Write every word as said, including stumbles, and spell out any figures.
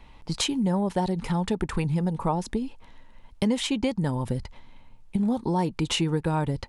Did she know of that encounter between him and Crosby? And if she did know of it, in what light did she regard it?